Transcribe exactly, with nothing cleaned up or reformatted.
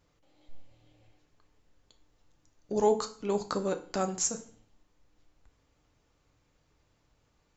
урок легкого танца